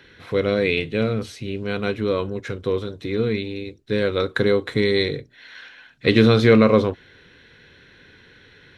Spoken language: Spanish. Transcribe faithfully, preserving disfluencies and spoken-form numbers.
Fuera de ella, sí me han ayudado mucho en todo sentido y de verdad creo que ellos han sido la razón